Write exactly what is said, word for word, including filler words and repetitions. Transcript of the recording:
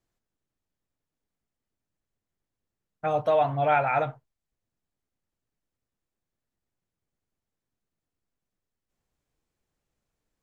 اه طبعا، نار على العالم.